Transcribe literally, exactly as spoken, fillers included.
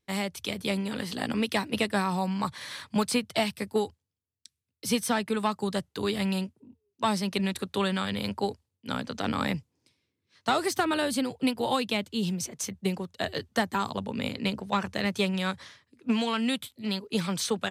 hetki, että jengi oli silleen, no mikä, mikäköhän homma. Mutta sitten ehkä kun, sit sai kyllä vakuutettua jengin, varsinkin nyt kun tuli noin niin kuin, noin tota noin. Tai oikeastaan mä löysin niin kuin oikeat ihmiset sit niin kuin, äh, tätä albumia niin kuin varten, että jengi on, mulla on nyt niin kuin ihan super